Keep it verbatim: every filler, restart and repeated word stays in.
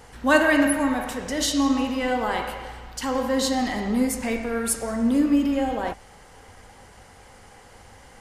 Whether in the form of traditional media like television and newspapers, or new media like